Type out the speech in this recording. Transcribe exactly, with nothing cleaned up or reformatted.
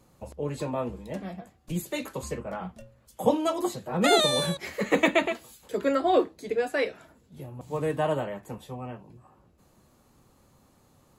オーディション番組ね、はいはい、リスペクトしてるからこんなことしちゃダメだと思う曲の方聞いてくださいよ。いや、まあ、ここでダラダラやってもしょうがないもんな。